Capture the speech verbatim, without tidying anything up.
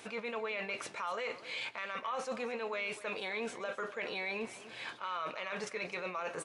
giving away a NYX palette, and I'm also giving away some earrings, leopard print earrings, um, and I'm just going to give them out at the